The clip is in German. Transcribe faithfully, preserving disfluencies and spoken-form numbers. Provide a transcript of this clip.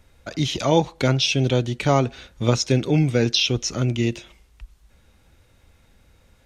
Ich auch ganz schön radikal, was den Umweltschutz angeht.